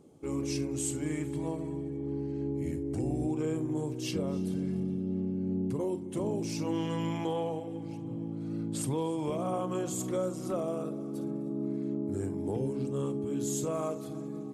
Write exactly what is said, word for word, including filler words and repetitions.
Включим світло і будемо мовчати про те, що не можна словами сказати, не можна писати.